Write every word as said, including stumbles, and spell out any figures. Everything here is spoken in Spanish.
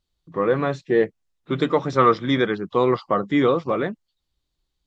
El problema es que tú te coges a los líderes de todos los partidos, ¿vale?